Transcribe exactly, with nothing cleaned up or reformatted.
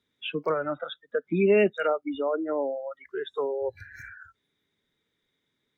sopra le nostre aspettative, c'era bisogno di questo